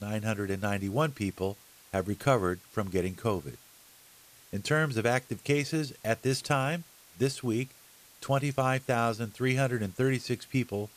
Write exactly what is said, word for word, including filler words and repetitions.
nine hundred ninety-one people have recovered from getting COVID. In terms of active cases, at this time, this week, twenty-five thousand three hundred thirty-six people